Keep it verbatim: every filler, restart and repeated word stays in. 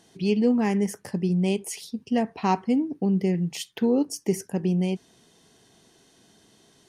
Bildung eines Kabinetts Hitler-Papen und den Sturz des Kabinetts